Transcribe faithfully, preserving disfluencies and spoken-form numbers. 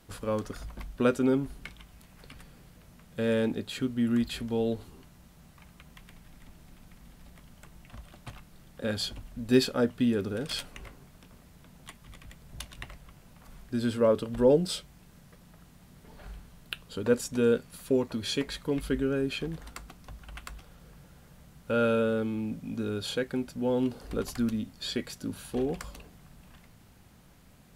of router Platinum, and it should be reachable as this I P address. This is router Bronze, so that's the four two six configuration. Um, the second one, let's do the six two four.